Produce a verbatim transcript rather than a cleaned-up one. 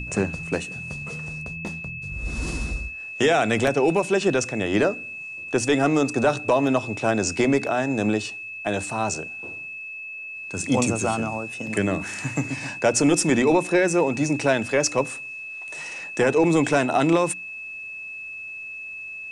Fläche. Ja, eine glatte Oberfläche, das kann ja jeder. Deswegen haben wir uns gedacht, bauen wir noch ein kleines Gimmick ein, nämlich eine Phase. Das i-Tüpfelchen. Unser Sahnehäufchen. Genau. Dazu nutzen wir die Oberfräse und diesen kleinen Fräskopf. Der hat oben so einen kleinen Anlauf.